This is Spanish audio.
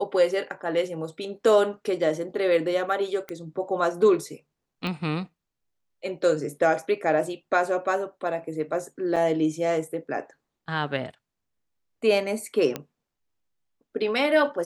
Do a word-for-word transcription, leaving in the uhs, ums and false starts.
o puede ser, acá le decimos pintón, que ya es entre verde y amarillo, que es un poco más dulce. Ujú. Entonces, te voy a explicar así paso a paso para que sepas la delicia de este plato. A ver. Tienes que, primero, pues